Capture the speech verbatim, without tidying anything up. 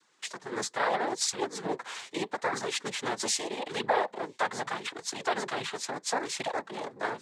что-то настраивает, свет, звук, и потом, значит, начинается серия, либо он так заканчивается, и так заканчивается. Вот целый сериал клеит, да.